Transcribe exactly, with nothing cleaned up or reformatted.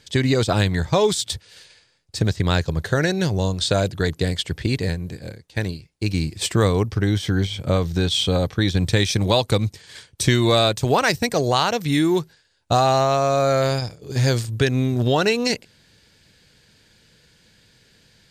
Studios. I am your host, Timothy Michael McKernan, alongside the great Gangster Pete and uh, Kenny Iggy Strode, producers of this uh, presentation. Welcome to uh, to one I think a lot of you uh, have been wanting.